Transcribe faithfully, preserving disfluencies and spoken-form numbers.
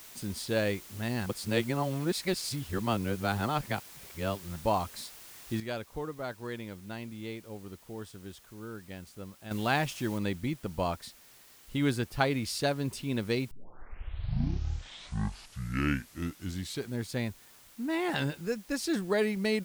and say, man, what's nagging on this guy? See here, man, the in the box. He's got a quarterback rating of ninety-eight over the course of his career against them. And last year when they beat the Bucs, he was a tighty seventeen of eight. fifty-eight. Is he sitting there saying, man, th this is ready-made